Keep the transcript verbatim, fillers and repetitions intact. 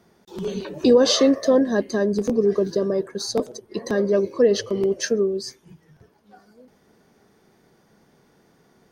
I Washington hatangiye ivugururwa rya Microsoft itangira gukoreshwa mu bucuruzi.